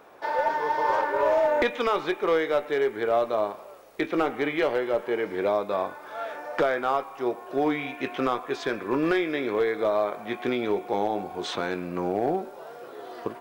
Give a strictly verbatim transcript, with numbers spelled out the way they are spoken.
इतना जिक्र होएगा तेरे भिरा दा, इतना गिरिया होएगा तेरे भिरा दा, कायनात जो कोई इतना किसी रुन्ना ही नहीं होएगा जितनी वो कौम हुसैन नो